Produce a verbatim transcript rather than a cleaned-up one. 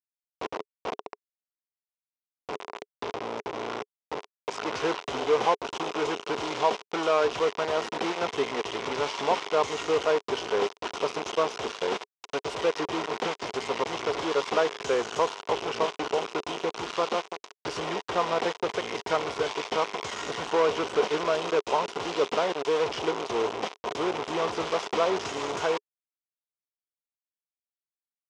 Getippt, zugehoppt, zugehüpft, wie hoppla, ich wollte meinen ersten Gegner fliegen gekriegt. Dieser Schmock, der hat mich bereitgestellt, was dem Spaß gefällt. Wenn das Battle gegen fünfzig ist, aber nicht, dass ihr das Like fällt. Trotz offene Chance, die Bronze, die der Fuß verlassen. Bis zum Newcomer hat echt perfekt, ich kann es endlich schaffen. Wissen vor euch wird für immer in der Bronze-Liga bleiben, wäre echt schlimm so. Würden wir uns in was gleichen, halt